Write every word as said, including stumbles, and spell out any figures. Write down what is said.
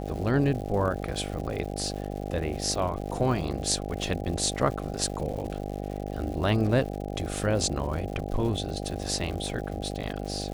The learned Boricus relates that he saw coins which had been struck of this gold, and Lenglet du Fresnoy deposes to the same circumstance.